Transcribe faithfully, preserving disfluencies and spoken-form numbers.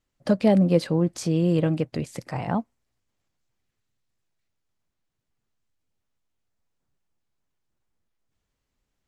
어떻게 하는 게 좋을지 이런 게 또 있을까요?